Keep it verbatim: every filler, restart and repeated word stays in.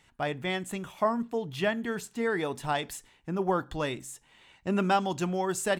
by advancing harmful gender stereotypes in the workplace. In the memo, Damore said